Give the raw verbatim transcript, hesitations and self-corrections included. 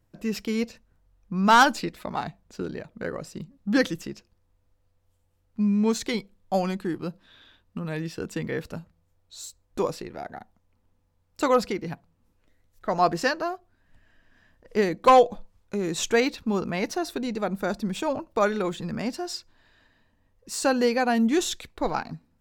Det skete meget tit for mig tidligere, vil jeg godt sige. Virkelig tit. Måske ovenikøbet, nu når jeg lige sidder og tænker efter. Stort set hver gang. Så kunne der ske det her. Kommer op i centret, øh, går øh, straight mod Matas, fordi det var den første mission, body lotion i Matas. Så ligger der en jysk på vejen.